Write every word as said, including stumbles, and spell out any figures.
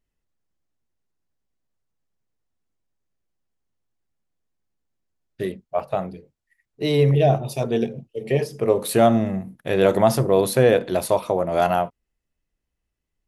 Sí, bastante. Y mira, o sea, de lo de que es producción, eh, de lo que más se produce, la soja, bueno, gana